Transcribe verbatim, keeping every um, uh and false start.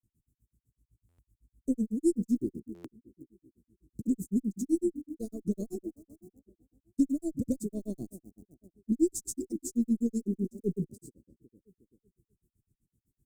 If we do, if we do without God, then you're all better off. We need to actually be really important.